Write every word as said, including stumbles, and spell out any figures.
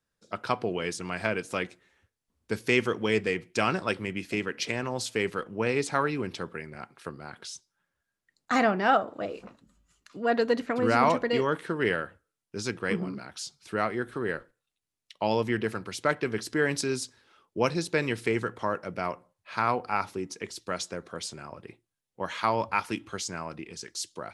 a couple ways in my head. It's like the favorite way they've done it, like maybe favorite channels, favorite ways. How are you interpreting that from Max? I don't know. Wait, what are the different ways you interpret it? Throughout your career, this is a great mm-hmm. one, Max. Throughout your career, all of your different perspective experiences, what has been your favorite part about how athletes express their personality, or how athlete personality is expressed?